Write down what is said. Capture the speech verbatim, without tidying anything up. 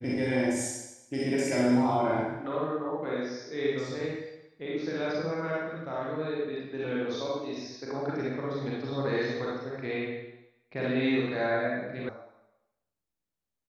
¿Qué quieres, qué quieres que hablemos ahora? No, no, no, pues eh, no sé, eh, usted la vez pasada me había comentado algo de, de, de lo de los ovnis, usted como que tiene conocimiento sobre eso, cuénteme qué, qué ha leído, qué ha, qué